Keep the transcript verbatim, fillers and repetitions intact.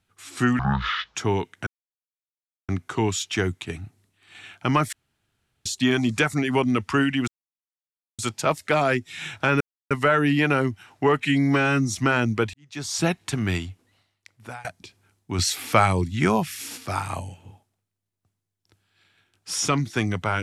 foolish talk and coarse joking. And my first year, and he definitely wasn't a prude. He was a tough guy and a very, you know, working man's man. But he just said to me, that was foul. You're foul. Something about